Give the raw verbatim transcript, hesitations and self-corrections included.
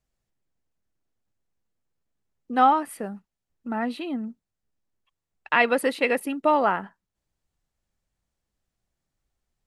Nossa, imagino. Aí você chega a se empolar.